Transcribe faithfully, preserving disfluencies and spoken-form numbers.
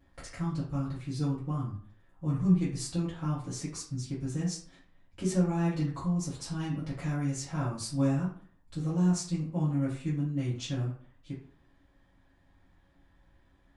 counterpart of Isolde I, on whom he bestowed half the sixpence he possessed, Kis arrived in course of time at the carrier's house, where, to the lasting honour of human nature, he